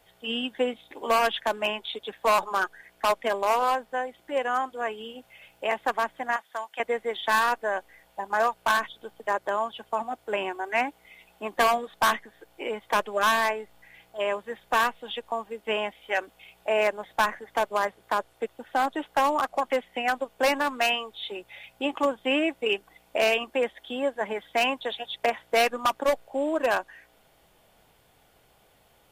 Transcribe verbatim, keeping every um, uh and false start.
possíveis, logicamente de forma cautelosa, esperando aí essa vacinação que é desejada da maior parte dos cidadãos de forma plena, né? Então, os parques estaduais, é, os espaços de convivência é, nos parques estaduais do Estado do Espírito Santo estão acontecendo plenamente. Inclusive, é, em pesquisa recente, a gente percebe uma procura